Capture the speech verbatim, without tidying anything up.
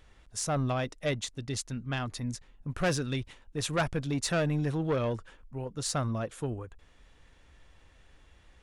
The sunlight edged the distant mountains, and presently this rapidly turning little world brought the sunlight forward.